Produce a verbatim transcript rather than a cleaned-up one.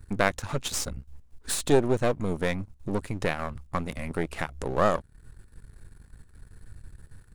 back to Hutchison, who stood without moving, looking down on the angry cat below.